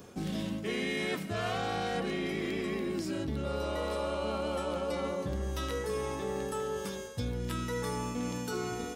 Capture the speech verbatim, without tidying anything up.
if that isn't love.